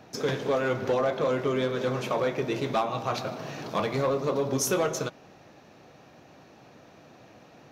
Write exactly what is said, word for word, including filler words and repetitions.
হেডকোয়ার্টারের বড় একটা অডিটোরিয়ামে যখন সবাইকে দেখি বাংলা ভাষা, অনেকে হয়তো বুঝতে পারছে না